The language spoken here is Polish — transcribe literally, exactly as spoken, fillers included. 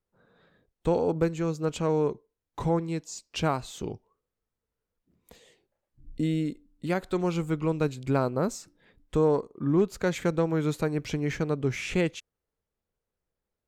to będzie oznaczało koniec czasu. I jak to może wyglądać dla nas? To ludzka świadomość zostanie przeniesiona do sieci,